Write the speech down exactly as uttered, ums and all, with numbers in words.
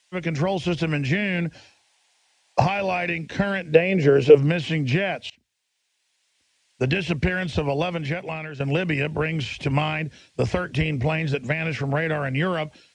a control system in June highlighting current dangers of missing jets. The disappearance of eleven jetliners in Libya brings to mind the thirteen planes that vanished from radar in Europe